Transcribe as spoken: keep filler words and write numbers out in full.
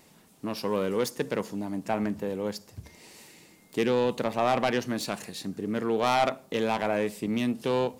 no solo del oeste, pero fundamentalmente del oeste. Quiero trasladar varios mensajes. En primer lugar, el agradecimiento